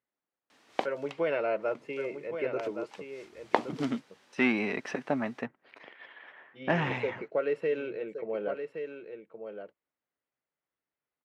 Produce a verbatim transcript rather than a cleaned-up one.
Pero muy buena, la verdad, sí, muy entiendo buena, tu gusto. Sí, entiendo tu gusto. Sí, exactamente. ¿Y usted, cuál es el, el como el, cuál es el, el como el